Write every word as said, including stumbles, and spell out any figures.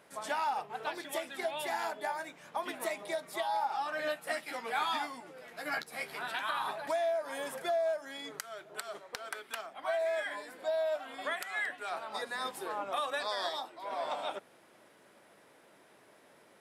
Job. I'm gonna take your job, Donnie. I'm gonna take your job. Oh, they're gonna take your job. They're gonna take your job. Where is Barry? I'm right here. Where is Barry? Right here. The announcer. Oh, that's.